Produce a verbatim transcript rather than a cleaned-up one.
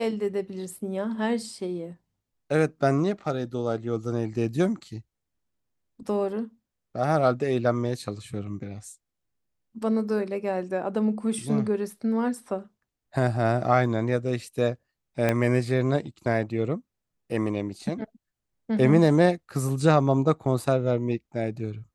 elde edebilirsin ya her şeyi. Evet, ben niye parayı dolaylı yoldan elde ediyorum ki? Doğru. Ben herhalde eğlenmeye çalışıyorum biraz. Bana da öyle geldi. Adamın Değil koşuşunu mi? göresin varsa. He he, aynen, ya da işte e, menajerine ikna ediyorum Eminem için. Hı hı. Eminem'e Kızılcahamam'da konser vermeyi ikna ediyorum.